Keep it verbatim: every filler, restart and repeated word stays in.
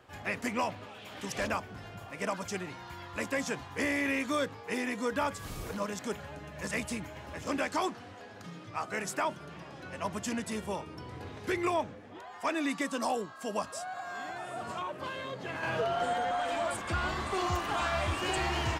Hey, Ping Long, two stand up and get opportunity. PlayStation, very good, very good dance, but not as good as eighteen. As Hyundai Cone, ah, very stealth. An opportunity for Ping Long finally getting home for what?